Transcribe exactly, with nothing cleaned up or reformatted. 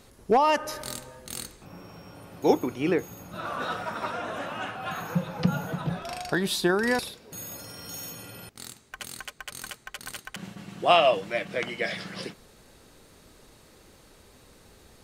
What? Go to dealer. Are you serious? Wow, that Peggy guy really